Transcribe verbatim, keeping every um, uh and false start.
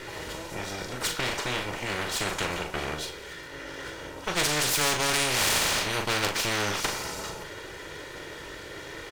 And uh, it looks pretty clean from here. Let's see what that look is. Okay, so that's everybody. We'll go back up here.